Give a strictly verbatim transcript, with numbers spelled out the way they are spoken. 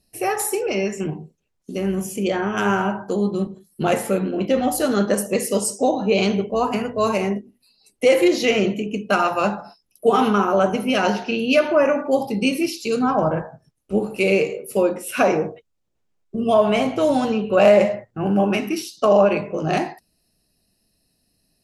Que é assim mesmo, denunciar tudo, mas foi muito emocionante, as pessoas correndo, correndo, correndo. Teve gente que estava com a mala de viagem que ia para o aeroporto e desistiu na hora, porque foi que saiu. Um momento único, é, é um momento histórico, né?